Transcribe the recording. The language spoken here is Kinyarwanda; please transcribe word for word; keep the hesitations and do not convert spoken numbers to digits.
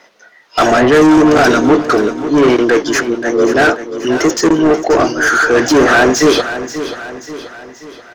Amarira y'uyu mwana muto yirengagijwe na nyina ndetse nk'uko amashusho yagiye hanze